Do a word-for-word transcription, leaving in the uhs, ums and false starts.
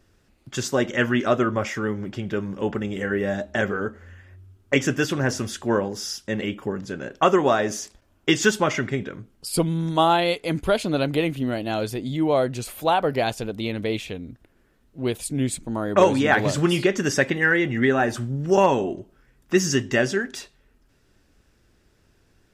just like every other Mushroom Kingdom opening area ever, except this one has some squirrels and acorns in it. Otherwise, it's just Mushroom Kingdom. So my impression that I'm getting from you right now is that you are just flabbergasted at the innovation with New Super Mario Bros. Oh, yeah, because when you get to the second area and you realize, whoa, this is a desert?